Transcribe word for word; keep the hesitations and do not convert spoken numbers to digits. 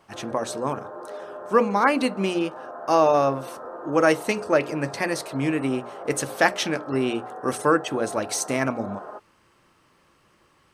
match in Barcelona. Reminded me of what I think, like, in the tennis community, it's affectionately referred to as, like, Stanimal